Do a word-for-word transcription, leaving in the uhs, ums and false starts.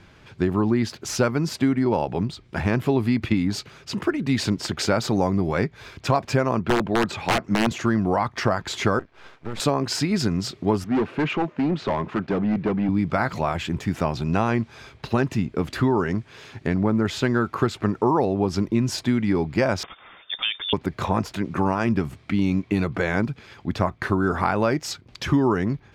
They've released seven studio albums, a handful of E Ps, some pretty decent success along the way. Top ten on Billboard's Hot Mainstream Rock Tracks chart. Their song Seasons was the official theme song for W W E Backlash in two thousand nine. Plenty of touring. And when their singer Crispin Earle was an in-studio guest, with the constant grind of being in a band, we talk career highlights, touring,